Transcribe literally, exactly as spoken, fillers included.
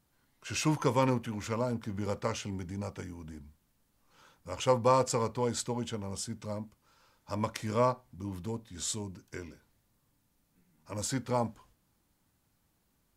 כששוב קבענו את ירושלים כבירתה של מדינת היהודים. ועכשיו באה הצהרתו ההיסטורית של הנשיא טראמפ, המכירה בעובדות יסוד אלה. הנשיא טראמפ